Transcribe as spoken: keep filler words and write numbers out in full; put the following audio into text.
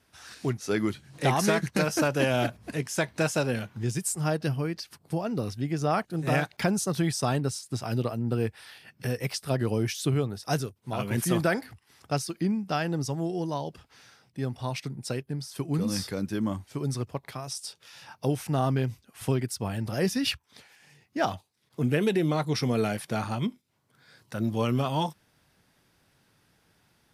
Und sehr gut. Exakt das hat er. Exakt das hat er. Wir sitzen heute heute woanders, wie gesagt, und ja. da kann es natürlich sein, dass das ein oder andere äh, extra Geräusch zu hören ist. Also, Marco, vielen noch. Dank, dass du in deinem Sommerurlaub dir ein paar Stunden Zeit nimmst für uns. Gerne, kein Thema. Für unsere Podcast-Aufnahme Folge zweiunddreißig. Ja. Und wenn wir den Marco schon mal live da haben, dann wollen wir auch